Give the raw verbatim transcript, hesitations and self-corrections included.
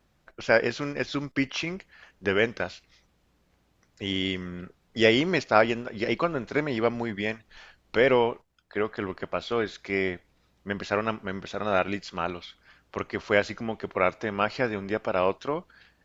O sea, es un, es un pitching de ventas. Y, y ahí me estaba yendo, y ahí cuando entré me iba muy bien, pero creo que lo que pasó es que me empezaron a, me empezaron a dar leads malos, porque fue así como que por arte de magia de un día para otro